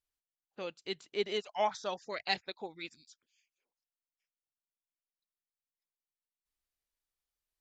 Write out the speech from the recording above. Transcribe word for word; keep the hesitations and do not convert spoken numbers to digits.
So it's it's it is also for ethical reasons.